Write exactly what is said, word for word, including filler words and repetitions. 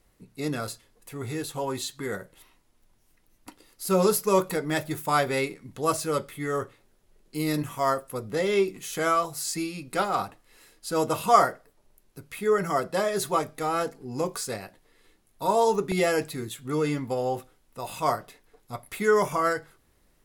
in us through his Holy Spirit. So let's look at Matthew five eight. Blessed are the pure in heart, for they shall see God. So the heart, the pure in heart, that is what God looks at. All the Beatitudes really involve the heart. A pure heart